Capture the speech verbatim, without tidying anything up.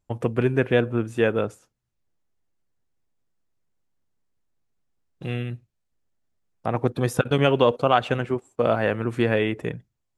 مطبلين الريال بزيادة أصلا. امم. أنا كنت مستنيهم ياخدوا أبطال عشان أشوف آه، هيعملوا فيها إيه تاني.